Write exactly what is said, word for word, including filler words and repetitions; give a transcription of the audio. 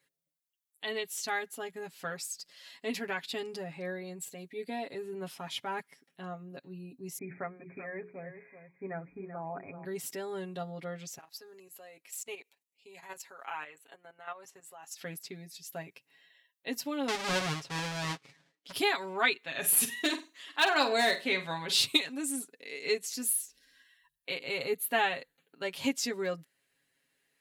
And it starts like the first introduction to Harry and Snape you get is in the flashback um, that we, we see from the Tears where, you know, he's all angry still and Dumbledore just stops him and he's like, Snape, he has her eyes. And then that was his last phrase too. It's just like, it's one of those moments where you're like, you can't write this. I don't know where it came from. But she, this is, it's just, it, it's that, like, hits you real